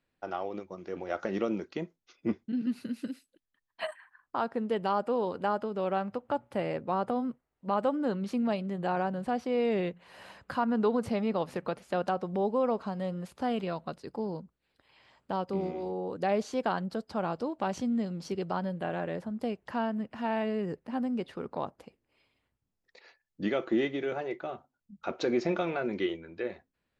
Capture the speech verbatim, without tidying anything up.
다 나오는 건데 뭐 약간 이런 느낌? 아, 근데 나도, 나도 너랑 똑같아. 맛없, 맛없는 음식만 있는 나라는 사실 가면 너무 재미가 없을 것 같았어요. 나도 먹으러 가는 스타일이어가지고. 음, 나도 날씨가 안 좋더라도 맛있는 음식이 많은 나라를 선택한, 할, 하는 게 좋을 것 같아. 네가 그 얘기를 하니까 갑자기 생각나는 게 있는데